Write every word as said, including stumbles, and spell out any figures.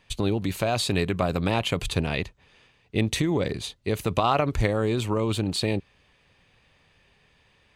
We'll be fascinated by the matchups tonight in two ways. If the bottom pair is Rosen and Sand,